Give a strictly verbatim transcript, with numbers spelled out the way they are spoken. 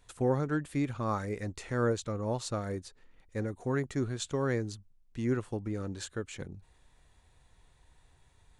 four hundred feet high and terraced on all sides, and according to historians, beautiful beyond description.